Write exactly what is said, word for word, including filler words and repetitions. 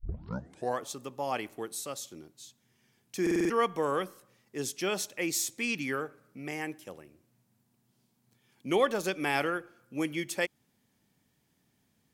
parts of the body for its sustenance. To hinder a birth is just a speedier man-killing. Nor does it matter when you take